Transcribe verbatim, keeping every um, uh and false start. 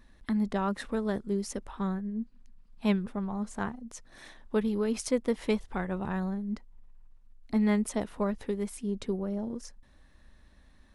and the dogs were let loose upon him from all sides. But he wasted the fifth part of Ireland, and then set forth through the sea to Wales.